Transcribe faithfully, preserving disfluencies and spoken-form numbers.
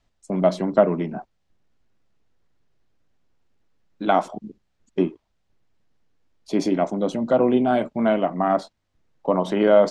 Fundación Carolina. La, fu- sí, sí, sí, la Fundación Carolina es una de las más conocidas